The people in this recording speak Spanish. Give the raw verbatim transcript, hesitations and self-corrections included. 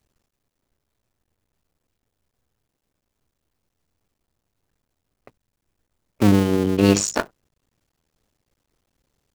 Mm, listo.